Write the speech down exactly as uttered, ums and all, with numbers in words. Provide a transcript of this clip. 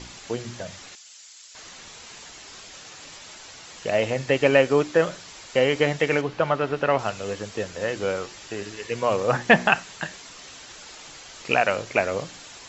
Winton. Que hay gente que le guste, que hay que gente que le gusta matarse trabajando, que se entiende, ¿eh? Que, sí, de modo. Claro, claro.